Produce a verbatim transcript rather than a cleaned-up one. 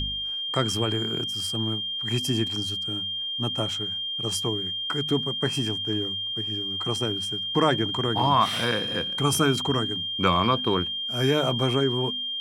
Как звали эту самую похитительницу-то Наташи Ростовой? Кто похитил-то ее? Похитил ее? Красавец. Курагин, Курагин. А, э, э, Красавец Курагин. Да, Анатоль. А я обожаю его